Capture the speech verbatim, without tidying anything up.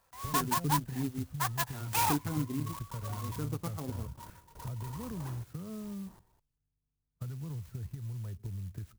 كل انجليزي كل حاجه انجليزي الشهر ده صح ولا غلط؟ Adevărul însă, adevărul însă e mult mai pământesc